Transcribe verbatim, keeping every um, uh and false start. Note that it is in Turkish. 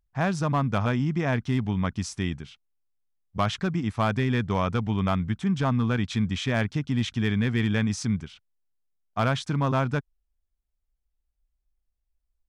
her zaman daha iyi bir erkeği bulmak isteğidir. Başka bir ifadeyle doğada bulunan bütün canlılar için dişi-erkek ilişkilerine verilen isimdir. Araştırmalarda